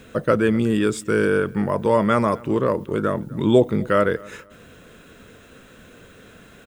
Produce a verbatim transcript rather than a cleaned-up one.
Academie este a doua mea natură, al doilea loc în care